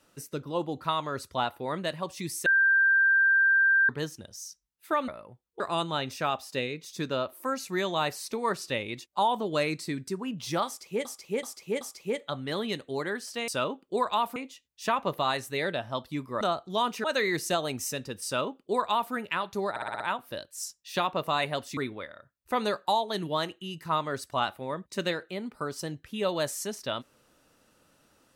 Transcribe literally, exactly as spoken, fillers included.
is the global commerce platform that helps you sell your business. From your online shop stage to the first real-life store stage, all the way to did we just hit, hit, hit, hit a million orders stage soap or offer stage? Shopify's there to help you grow the launcher. Whether you're selling scented soap or offering outdoor outfits, Shopify helps you everywhere. From their all-in-one e-commerce platform to their in-person P O S system,